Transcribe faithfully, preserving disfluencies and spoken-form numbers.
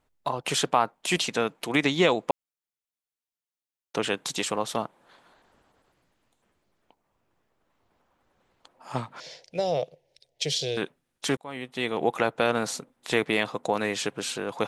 哦，就是把具体的独立的业务都是自己说了算。啊，那就是这关于这个 work-life balance 这边和国内是不是会